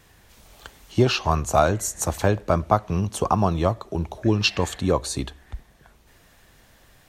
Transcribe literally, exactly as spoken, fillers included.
Hirschhornsalz zerfällt beim Backen zu Ammoniak und Kohlenstoffdioxid.